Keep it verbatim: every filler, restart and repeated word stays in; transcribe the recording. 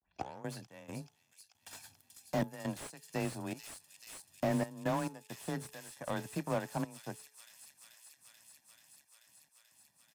hours a day, and then six days a week, and then knowing that the kids that are, or the people that are coming to